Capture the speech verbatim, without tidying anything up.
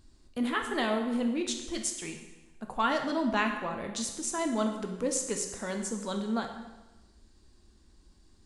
In half an hour we had reached Pitt Street, a quiet little backwater just beside one of the briskest currents of London life.